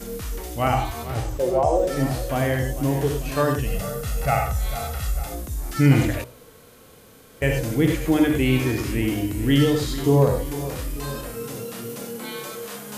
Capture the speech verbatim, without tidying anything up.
Wow. wow. The wallet inspired mobile charging. Got it. Got it. Got it. Hmm. Okay. Guess which one of these is the real story?